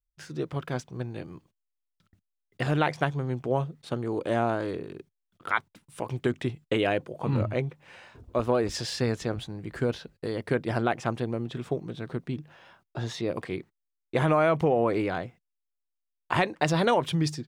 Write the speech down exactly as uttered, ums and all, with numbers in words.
tidligere podcast, men øh, jeg havde en lang snak med min bror, som jo er øh, ret fucking dygtig A I-programmør, mm. ikke? Og hvor jeg så sagde jeg til ham sådan, vi kørte, øh, jeg kørte, jeg havde en lang samtale med min telefon, mens jeg kørte bil, og så siger jeg, okay, jeg har nøjere på over A I. Og han, altså han er optimistisk.